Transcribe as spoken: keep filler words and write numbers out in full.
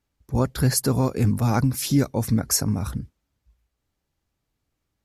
Bordrestaurant im Wagen vier aufmerksam machen.